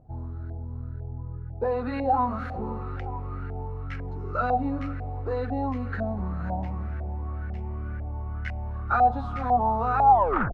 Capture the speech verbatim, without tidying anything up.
Baby, I'm a fool to love you. Baby, we come home. I just wanna